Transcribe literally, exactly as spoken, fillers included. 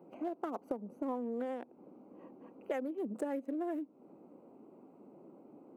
แค่ตอบส่งๆอ่ะแกไม่เห็นใจฉันเลย